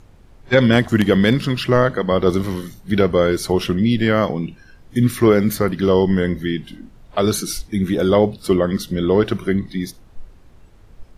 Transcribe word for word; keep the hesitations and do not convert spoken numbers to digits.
Sehr merkwürdiger Menschenschlag, aber da sind wir wieder bei Social Media und Influencer, die glauben irgendwie, alles ist irgendwie erlaubt, solange es mir Leute bringt, die es